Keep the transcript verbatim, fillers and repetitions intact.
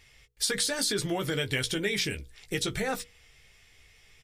Success is more than a destination. It's a path